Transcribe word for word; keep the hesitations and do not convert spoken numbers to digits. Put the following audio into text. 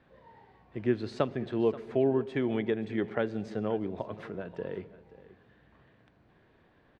It gives us something to look forward to when we get into your presence and oh, we long for that day.